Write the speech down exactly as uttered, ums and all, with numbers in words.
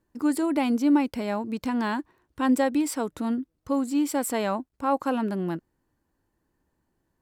जिगुजौ दाइनजि मायथाइयाव बिथाङा पान्जाबी सावथुन फौजी चाचायाव फाव खालामदोंमोन।